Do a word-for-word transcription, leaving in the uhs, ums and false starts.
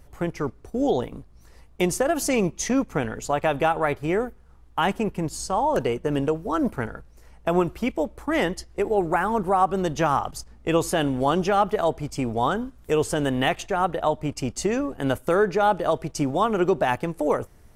printer pooling. Instead of seeing two printers like I've got right here, I can consolidate them into one printer. And when people print, it will round robin the jobs. It'll send one job to L P T one, it'll send the next job to L P T two, and the third job to L P T one. It'll go back and forth.